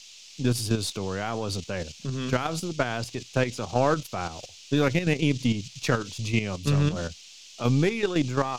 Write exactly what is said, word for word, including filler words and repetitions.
this is his story. I wasn't there. Mm-hmm. Drives to the basket, takes a hard foul. He's like in an empty church gym somewhere. Mm-hmm. Immediately drop